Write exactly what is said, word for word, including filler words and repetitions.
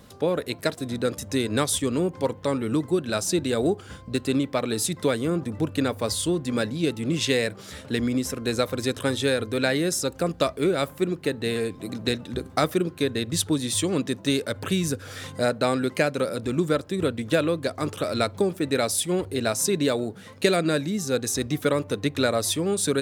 passeports et cartes d'identité nationaux portant le logo de la CEDEAO détenus par les citoyens du Burkina Faso, du Mali et du Niger. Les ministres des Affaires étrangères de l'A E S, quant à eux, affirment que des, des, affirment que des dispositions ont été prises dans le cadre de l'ouverture du dialogue entre la Confédération et la CEDEAO. Quelle analyse de ces différentes déclarations serait